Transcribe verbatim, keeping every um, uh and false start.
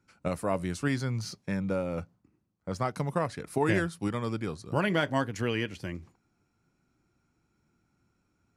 uh, for obvious reasons, and uh, has not come across yet. Four yeah. years, we don't know the deals, though. Running back market's really interesting.